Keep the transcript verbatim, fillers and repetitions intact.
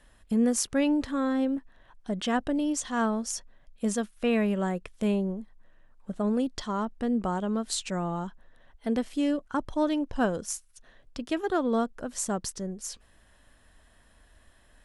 In the springtime, a Japanese house is a fairy-like thing, with only top and bottom of straw and a few upholding posts to give it a look of substance.